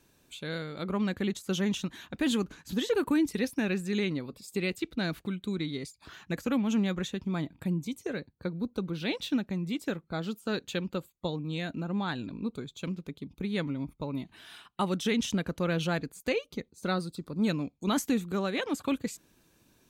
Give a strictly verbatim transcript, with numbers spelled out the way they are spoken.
Вообще огромное количество женщин. Опять же, вот смотрите, какое интересное разделение. Вот стереотипное в культуре есть, на которое можем не обращать внимания. Кондитеры, как будто бы женщина-кондитер кажется чем-то вполне нормальным. Ну, то есть чем-то таким приемлемым вполне. А вот женщина, которая жарит стейки, сразу типа, не, ну, у нас стоит в голове, насколько